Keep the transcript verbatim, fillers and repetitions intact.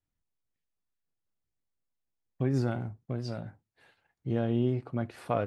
Pois é, pois é. E aí, como é que faz?